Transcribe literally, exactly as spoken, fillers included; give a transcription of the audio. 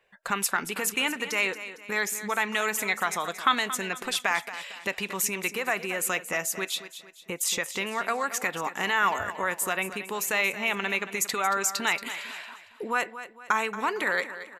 comes from. Because at the end of the day, there's what I'm noticing across all the comments and the pushback that people seem to give ideas like this, which it's shifting a work schedule an hour, or it's letting people say, hey, I'm going to make up these two hours tonight. What I wonder